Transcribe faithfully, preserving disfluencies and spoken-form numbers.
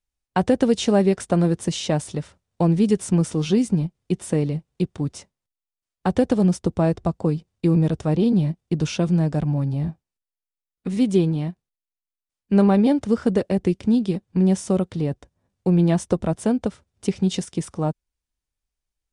От этого человек становится счастлив, он видит смысл жизни и цели, и путь. От этого наступает покой, и умиротворение, и душевная гармония. Введение. На момент выхода этой книги мне сорок лет, у меня сто процентов технический склад.